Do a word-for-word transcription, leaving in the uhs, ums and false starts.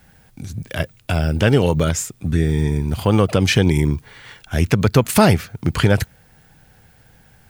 דני רובס, נכון לאותם שנים, היית בטופ פייב, מבחינת